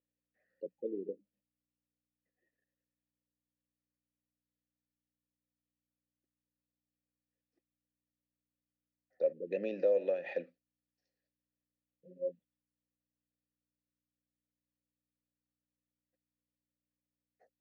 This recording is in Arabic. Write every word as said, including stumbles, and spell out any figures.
طب حلو ده. طب ده جميل ده والله حلو.